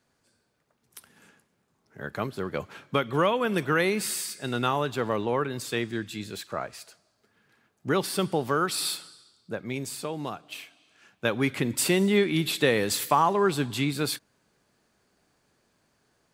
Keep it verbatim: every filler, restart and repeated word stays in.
There it comes. There we go. But grow in the grace and the knowledge of our Lord and Savior, Jesus Christ. Real simple verse that means so much. That we continue each day as followers of Jesus